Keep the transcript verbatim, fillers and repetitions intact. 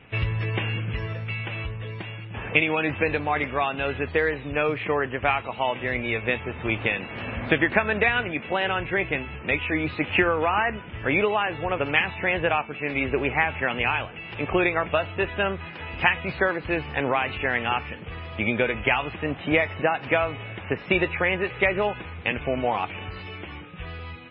Anyone who's been to Mardi Gras knows that there is no shortage of alcohol during the event this weekend. So if you're coming down and you plan on drinking, make sure you secure a ride or utilize one of the mass transit opportunities that we have here on the island, including our bus system, taxi services, and ride-sharing options. You can go to galveston t x dot gov to see the transit schedule and for more options.